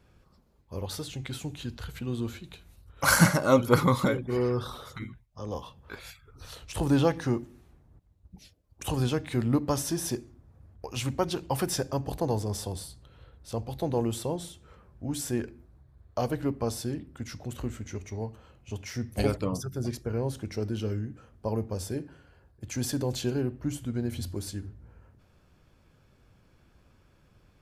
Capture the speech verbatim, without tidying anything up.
Alors ça, c'est une question qui est très philosophique. Un Je peu, vais te ouais. dire, euh, alors, je trouve déjà que, je trouve déjà que le passé, c'est, je vais pas dire, en fait, c'est important dans un sens. C'est important dans le sens où c'est avec le passé que tu construis le futur, tu vois. Genre, tu profites de Exactement. certaines expériences que tu as déjà eues par le passé et tu essaies d'en tirer le plus de bénéfices possible.